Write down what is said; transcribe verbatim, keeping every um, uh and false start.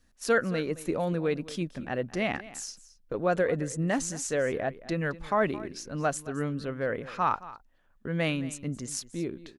Certainly it's the only way to keep them at a dance, but whether it is necessary at dinner parties, unless the rooms are very hot, remains in dispute.